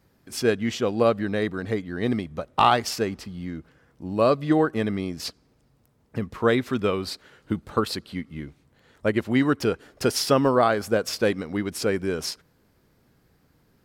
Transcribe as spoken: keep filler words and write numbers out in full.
It said, you shall love your neighbor and hate your enemy. But I say to you, love your enemies and pray for those who persecute you. Like if we were to, to summarize that statement, we would say this.